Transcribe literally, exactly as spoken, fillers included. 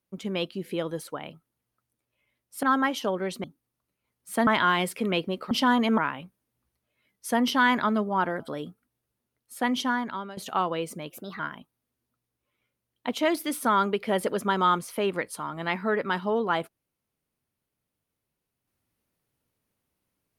to make you feel this way. Sun on my shoulders, sun in my eyes can make me cry. Sunshine in my eye. Sunshine on the water, sunshine almost always makes me high. I chose this song because it was my mom's favorite song, and I heard it my whole life.